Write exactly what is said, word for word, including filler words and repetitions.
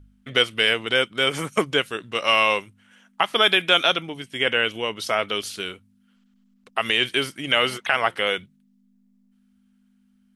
Best Man, but that, that's different. But um, I feel like they've done other movies together as well besides those two. I mean, it's, it's you know, it's kind of like a